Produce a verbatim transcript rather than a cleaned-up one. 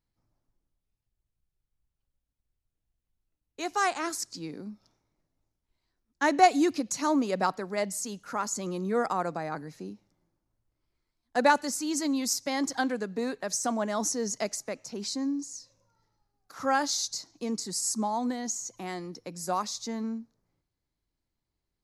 If I asked you, I bet you could tell me about the Red Sea crossing in your autobiography, about the season you spent under the boot of someone else's expectations, crushed into smallness and exhaustion.